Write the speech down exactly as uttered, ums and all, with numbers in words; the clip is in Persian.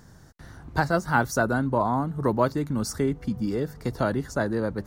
پس از حرف زدن با آن، ربات یک نسخه پی دی اف که تاریخ زده و به